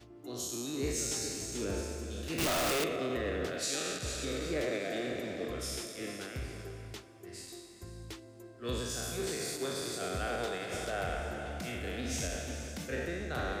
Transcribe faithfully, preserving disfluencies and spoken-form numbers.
construir esas estructuras y qué papel tiene la educación, y aquí agregaría un punto más, el maestro. Los desafíos expuestos a lo largo de esta entrevista pretenden